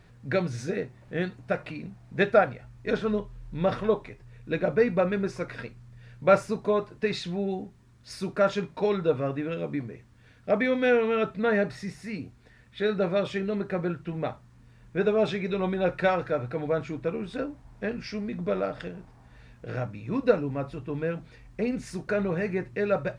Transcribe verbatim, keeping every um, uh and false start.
גם זה תקין. דתניא, יש לנו מחלוקת לגבי במה מסככים. בסוכות תשבו סוכה של כל דבר, דברי רבי מאיר. רבי אומר, אומר התנאי הבסיסי של דבר שאינו מקבל טומאה, ודבר שגידו לו מן הקרקע, וכמובן שהוא תלוש, זהו, אין שום מגבלה אחרת. רבי יהודה לעומת זאת אומר, אין סוכה נוהגת אלא